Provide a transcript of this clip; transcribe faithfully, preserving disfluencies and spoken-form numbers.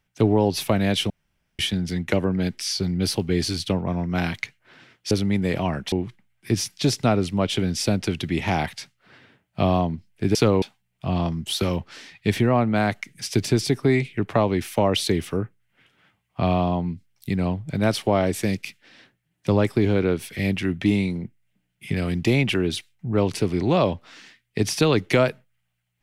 the world's financial institutions and governments and missile bases don't run on Mac. It doesn't mean they aren't. So it's just not as much of an incentive to be hacked. Um, it, so, um, so if you're on Mac, statistically, you're probably far safer. Um, you know, and that's why I think the likelihood of Andrew being, you know, in danger is relatively low. It's still a gut